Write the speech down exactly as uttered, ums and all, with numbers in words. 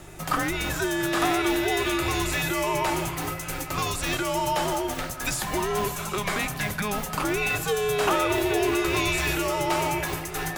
Crazy, I don't wanna lose it all, lose it all. This world will make you go crazy. I don't wanna lose it all.